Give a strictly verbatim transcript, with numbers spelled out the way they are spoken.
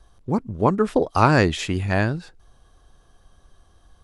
What wonderful eyes she has!